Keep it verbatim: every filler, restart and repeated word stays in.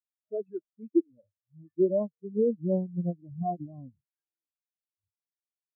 Pleasure speaking with you. Good afternoon, gentlemen of the hard line.